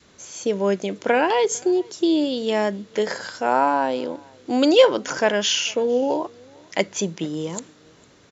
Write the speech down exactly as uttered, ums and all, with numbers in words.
Сегодня праздники, я отдыхаю. Мне вот хорошо. А тебе?